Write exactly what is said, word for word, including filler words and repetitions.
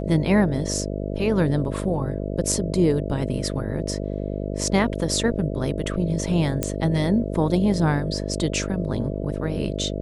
Then Aramis, paler than before, but subdued by these words, snapped the serpent blade between his hands, and then, folding his arms, stood trembling with rage.